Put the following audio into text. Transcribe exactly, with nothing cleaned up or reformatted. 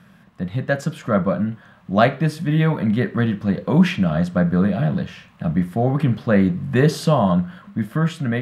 then hit that subscribe button, like this video, and get ready to play Ocean Eyes by Billie Eilish. Now before we can play this song, we first need to make